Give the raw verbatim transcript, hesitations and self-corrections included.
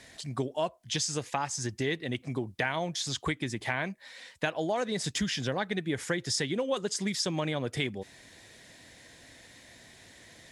can go up just as fast as it did, and it can go down just as quick as it can, that a lot of the institutions are not going to be afraid to say, you know what, let's leave some money on the table.